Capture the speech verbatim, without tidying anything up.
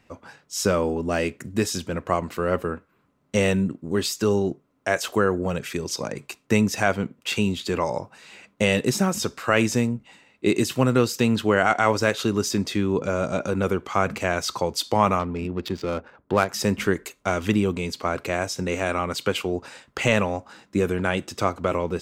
So like this has been a problem forever, and we're still at square one. It feels like things haven't changed at all, and it's not surprising. It's one of those things where I, I was actually listening to uh, another podcast called Spawn on Me, which is a Black-centric uh, video games podcast. And they had on a special panel the other night to talk about all this